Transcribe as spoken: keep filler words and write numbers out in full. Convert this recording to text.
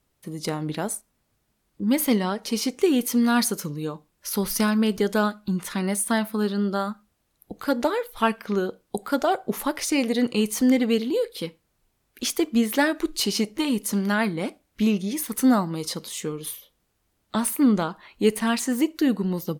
bahsedeceğim biraz. Mesela çeşitli eğitimler satılıyor. Sosyal medyada, internet sayfalarında o kadar farklı, o kadar ufak şeylerin eğitimleri veriliyor ki. İşte bizler bu çeşitli eğitimlerle bilgiyi satın almaya çalışıyoruz. Aslında yetersizlik duygumuzla